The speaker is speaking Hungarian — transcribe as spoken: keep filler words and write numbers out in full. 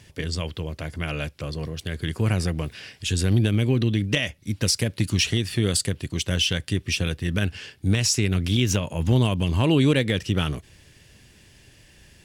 pénzautomaták mellett az orvos nélküli kórházakban, és ezzel minden megoldódik, de itt a szkeptikus hétfő, a szkeptikus társaság képviseletében Messzén a Géza a vonalban. Halló, jó reggelt kívánok!